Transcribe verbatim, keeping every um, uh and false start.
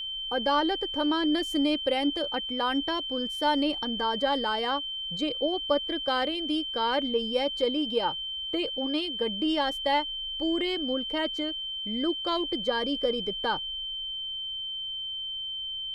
अदालत थमां नस्सने परैंत्त अटलांटा पुलसा ने अंदाजा लाया जे ओह् पत्रकारें दी कार लेइयै चली गेआ ते उ'नें गड्डी आस्तै पूरे मुल्खै च 'लुक आउट' जारी करी दित्ता।